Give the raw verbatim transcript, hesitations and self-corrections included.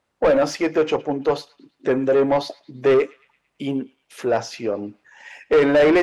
Bueno, siete, ocho puntos tendremos de inflación. En la iglesia